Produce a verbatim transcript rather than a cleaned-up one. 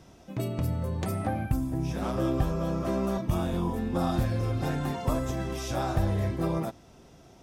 Sha-la-la-la-la, my oh my, don't like it, but you shy, ain't gonna